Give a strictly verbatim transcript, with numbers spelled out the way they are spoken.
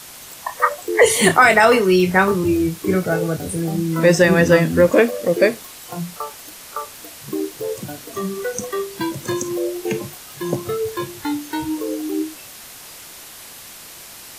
Alright, now we leave. Now we leave. We don't talk about this anymore. Wait a second, wait a second. Real quick, real quick.